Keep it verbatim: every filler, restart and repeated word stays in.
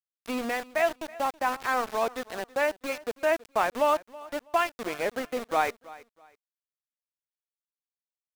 The Mandela shot down Aaron Rodgers in a thirty-eight to thirty-five loss despite doing everything right.